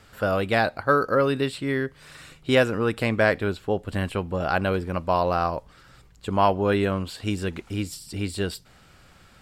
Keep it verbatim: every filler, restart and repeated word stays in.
He got hurt early this year. He hasn't really came back to his full potential, but I know he's going to ball out. Jamal Williams, he's a he's he's just